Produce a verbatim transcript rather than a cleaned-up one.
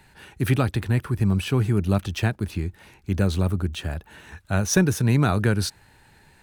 If you'd like to connect with him, I'm sure he would love to chat with you. He does love a good chat. Uh, send us an email. Go to